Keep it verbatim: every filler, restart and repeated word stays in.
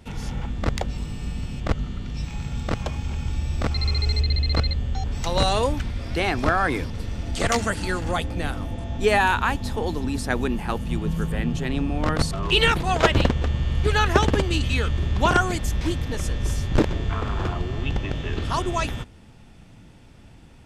Hello? Dan, where are you? Get over here right now. Yeah, I told Elise I wouldn't help you with revenge anymore, so... Enough already! You're not helping me here! What are its weaknesses? Uh, weaknesses? How do I...